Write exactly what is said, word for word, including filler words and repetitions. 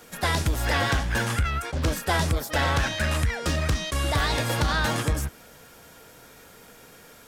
Gusta, gusta, gusta.